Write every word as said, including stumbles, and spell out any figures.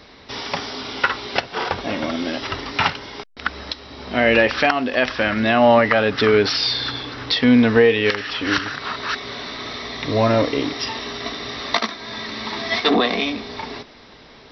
Hang on a minute. Alright, I found F M. Now all I gotta do is tune the radio to one oh eight. Wait.